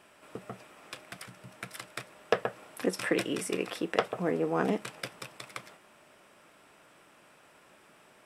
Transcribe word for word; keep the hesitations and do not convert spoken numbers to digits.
It's pretty easy to keep it where you want it.